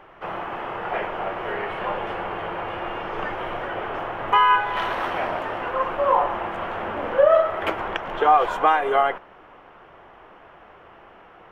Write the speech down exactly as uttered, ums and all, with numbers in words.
Joe, smile, you alright?